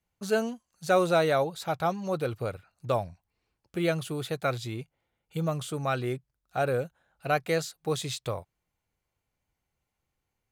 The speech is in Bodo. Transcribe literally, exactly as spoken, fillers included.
जों जावजायाव साथाम मडेलफोर दं प्रियांशु चेटार्जी, हिमांशु मालिक आरो राकेश वशिष्ठ।